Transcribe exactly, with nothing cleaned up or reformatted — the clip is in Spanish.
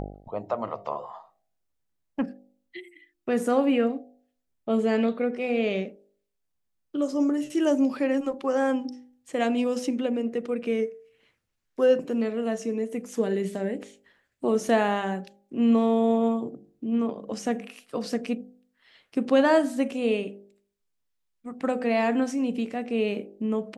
Cuéntamelo todo. Pues obvio, o sea, no creo que los hombres y las mujeres no puedan ser amigos simplemente porque pueden tener relaciones sexuales, ¿sabes? O sea, no, no, o sea, que- o sea, que, que puedas de que pro- procrear no significa que no